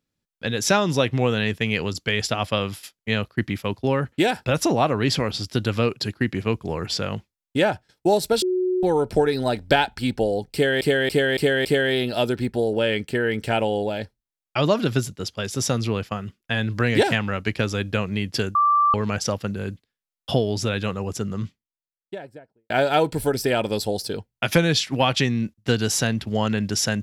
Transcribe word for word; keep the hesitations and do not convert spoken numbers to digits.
And it sounds like more than anything, it was based off of, you know, creepy folklore. Yeah. But that's a lot of resources to devote to creepy folklore. So, yeah. Well, especially we're reporting like bat people carry, carry, carry, carry, carrying other people away and carrying cattle away. I would love to visit this place. This sounds really fun. And bring a yeah. camera because I don't need to lower myself into holes that I don't know what's in them. Yeah, exactly. I, I would prefer to stay out of those holes too. I finished watching The Descent one and Descent